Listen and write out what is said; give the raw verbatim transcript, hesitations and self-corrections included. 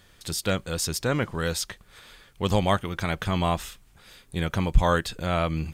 system, a systemic risk where the whole market would kind of come off, you know, come apart. Um,